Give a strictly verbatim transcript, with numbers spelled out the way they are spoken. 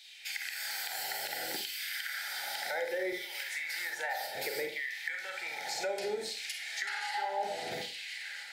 Alright, there you go. It's easy as that. You can make your good looking snow goose, chewing snow.